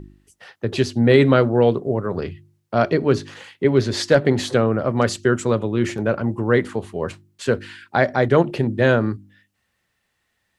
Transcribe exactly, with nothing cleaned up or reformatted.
that just made my world orderly. Uh, it was it was a stepping stone of my spiritual evolution that I'm grateful for. So I, I don't condemn